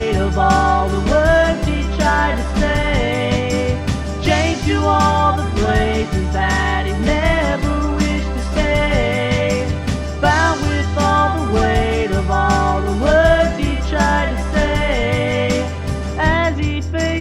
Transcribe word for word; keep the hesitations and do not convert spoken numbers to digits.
Of all the words he tried to say, changed to all the places that he never wished to stay, bound with all the weight of all the words he tried to say, as he faced